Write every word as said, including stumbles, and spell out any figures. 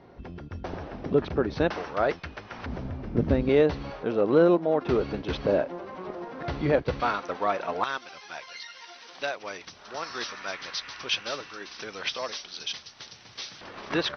Looks pretty simple, right? The thing is, there's a little more to it than just that. You have to find the right alignment of magnets. That way, one group of magnets push another group through their starting position. This